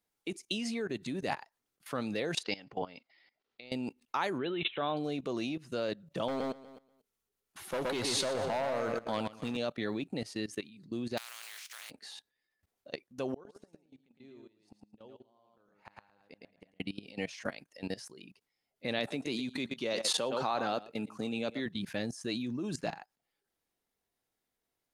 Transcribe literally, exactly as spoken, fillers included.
it's easier to do that from their standpoint. And I really strongly believe the don't focus so hard on cleaning up your weaknesses that you lose out on your strengths. Like, the worst thing that you can do is no longer have an identity and a strength in this league. And I think that you could get so caught up in cleaning up your defense that you lose that.